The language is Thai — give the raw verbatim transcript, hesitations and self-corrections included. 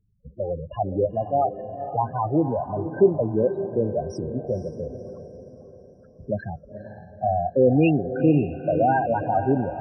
โตเนี่ยทำเยอะแล้วก็ราคาหุ้นเนี่ยมันขึ้นไปเยอะเกินกว่าสิ่งที่ควรจะเป็นนะครับเอ่อ earning ขึ้นแต่ว่าราคาหุ้นเนี่ย